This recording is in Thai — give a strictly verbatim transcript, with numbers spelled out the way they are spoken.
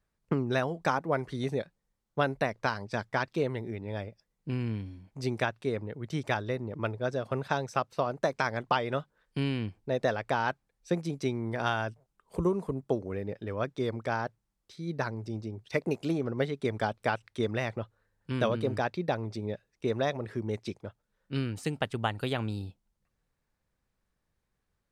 แล้วการ์ด One Piece เนี่ยมันแตกต่างจากการ์ดเกมอย่างอื่นยังไงอืมจริงการ์ดเกมเนี่ยวิธีการเล่นเนี่ยมันก็จะค่อนข้างซับซ้อนแตกต่างกันไปเนาะอืมในแต่ละการ์ดซึ่งจริงๆอ่ารุ่นคุณปู่เลยเนี่ยหรือว่าเกมการ์ดที่ดังจริงๆ technically มันไม่ใช่เกมการ์ดการ์ดเกมแรกเนาะแต่ว่าเกมการ์ดที่ดังจริงเนี่ยเกมแรกมันคือ Magic เนาะอืมซึ่งปัจจุบันก็ยังมี